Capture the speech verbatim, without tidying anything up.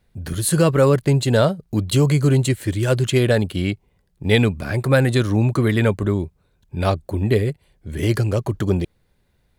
దురుసుగా ప్రవర్తించిన ఉద్యోగి గురించి ఫిర్యాదు చేయడానికి నేను బ్యాంక్ మేనేజర్ రూముకు వెళ్ళినప్పుడు నా గుండె వేగంగా కొట్టుకుంది.